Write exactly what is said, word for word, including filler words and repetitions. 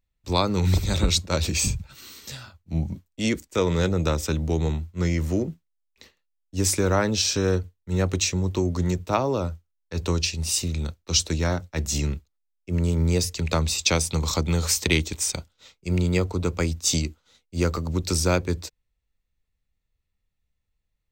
планы у меня рождались. И в целом, наверное, да, с альбомом «Наяву». Если раньше меня почему-то угнетало это очень сильно, то, что я один, и мне не с кем там сейчас на выходных встретиться, и мне некуда пойти, и я как будто запят